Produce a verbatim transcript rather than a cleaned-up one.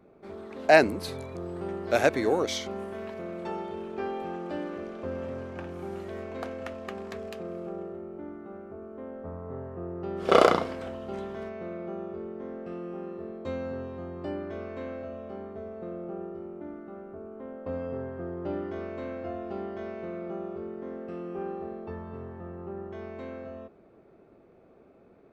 and a happy horse.